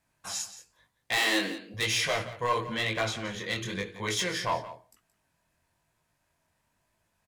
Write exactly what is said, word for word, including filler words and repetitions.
and this shop brought many customers into the Quizzer shop.